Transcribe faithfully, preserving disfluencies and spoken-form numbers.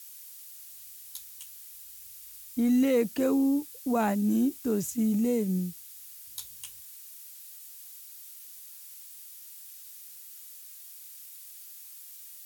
Ilé kéwú wà ní tòsí ilé mi.